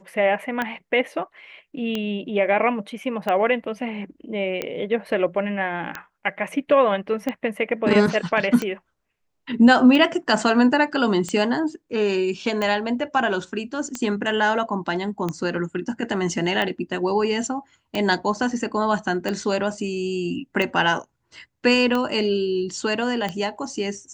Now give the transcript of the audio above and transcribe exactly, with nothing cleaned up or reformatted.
se hace más espeso y, y agarra muchísimo sabor, entonces eh, ellos se lo ponen a, a casi todo, entonces pensé que podía ser parecido. No, mira que casualmente ahora que lo mencionas, eh, generalmente para los fritos siempre al lado lo acompañan con suero. Los fritos que te mencioné, la arepita de huevo y eso, en la costa sí se come bastante el suero así preparado. Pero el suero del ajiaco sí es